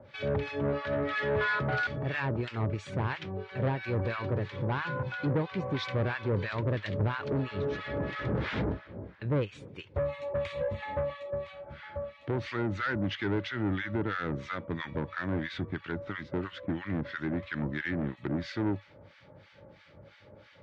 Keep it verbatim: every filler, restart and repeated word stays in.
Radio Novi Sad, Radio Beograd dva i dopisništvo Radio Beograda dva u Nišu. Vesti. Posle zajedničke večere lidera Zapadnog Balkana i visoke predstavnice Evropske unije Federike Mogherini u Briselu,